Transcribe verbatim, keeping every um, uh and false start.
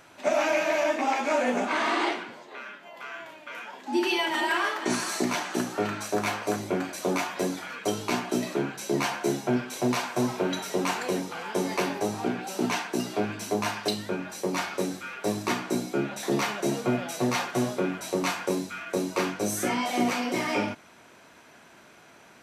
Divina Nara.